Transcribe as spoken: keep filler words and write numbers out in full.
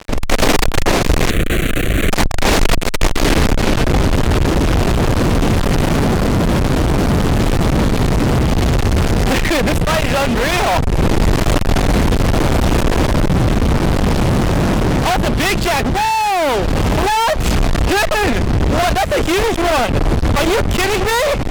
This fight is unreal. Oh, it's a big jack. Whoa! What? Dude! What? That's a huge one. Are you kidding me?